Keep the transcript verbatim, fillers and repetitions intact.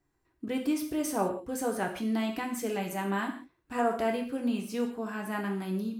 British प्रेसआव फोसावजाफिननाय गांसे लाइजामा भारतआरिफोरनि जिउ खहा जानांनायनि